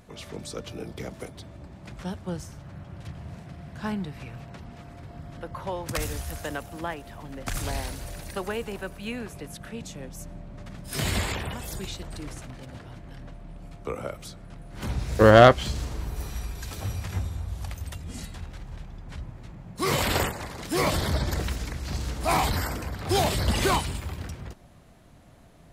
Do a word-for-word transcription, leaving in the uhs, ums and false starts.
was from such an encampment. That was kind of you. The Coal Raiders have been a blight on this land. The way they've abused its creatures. Perhaps we should do something about them. Perhaps. Perhaps.